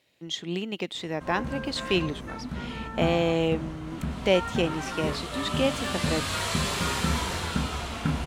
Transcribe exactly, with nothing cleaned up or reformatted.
Ινσουλίνη και τους υδατάνθρακες φίλους μας. Ε, τέτοια είναι η σχέση τους και έτσι θα πρέπει.